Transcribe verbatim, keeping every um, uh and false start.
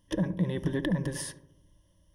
and enable it, and this